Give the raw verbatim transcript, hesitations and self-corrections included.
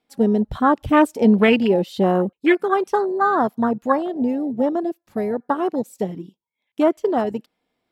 Women podcast and radio show, you're going to love my brand new Women of Prayer Bible study. Get to know the